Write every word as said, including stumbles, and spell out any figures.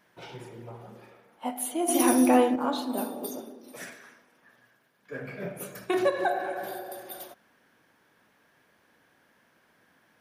Erzähl, Sie haben einen geilen Arsch in der Hose. Danke.